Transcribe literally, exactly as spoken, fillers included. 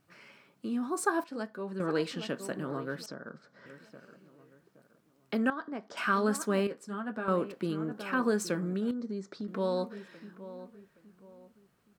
You also have to let go of the relationships that no longer serve. And not in a callous way. It's not about being callous or mean to these people.